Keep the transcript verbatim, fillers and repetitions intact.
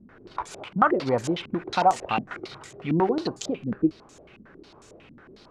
Now that we have these two cut out parts, you will want to keep the big